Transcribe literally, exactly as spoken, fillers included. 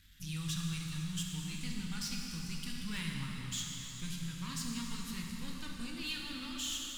Δύο Αμερικανούς πολίτες με βάση το δίκαιο του αίματος και όχι με βάση μια απολευθερωτικότητα που είναι γεγονός